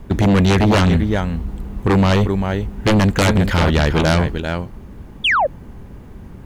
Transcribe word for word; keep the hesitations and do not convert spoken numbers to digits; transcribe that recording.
คือพิมพ์วันนี้หรือยังหรือยังรู้ไหมรู้ไหมเรื่องนั้นกลายเป็นข่าวใหญ่ไปแล้ว